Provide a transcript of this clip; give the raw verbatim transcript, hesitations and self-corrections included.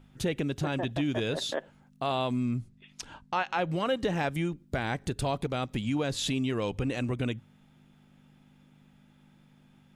taking the time to do this. Um, I, I wanted to have you back to talk about the U S Senior Open, and we're going to